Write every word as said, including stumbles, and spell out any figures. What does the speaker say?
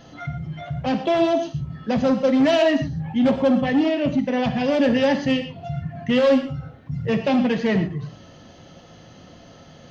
a todas las autoridades y los compañeros y trabajadores de ACE que hoy están presentes.